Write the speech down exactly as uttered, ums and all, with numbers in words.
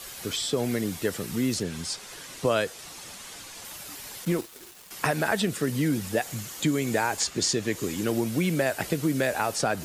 for so many different reasons. But, you know, I imagine for you that doing that specifically, you know, when we met, I think we met outside